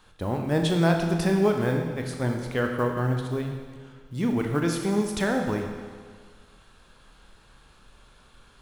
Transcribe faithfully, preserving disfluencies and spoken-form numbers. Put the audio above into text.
"Don't mention that to the Tin Woodman," exclaimed the Scarecrow earnestly. "You would hurt his feelings terribly."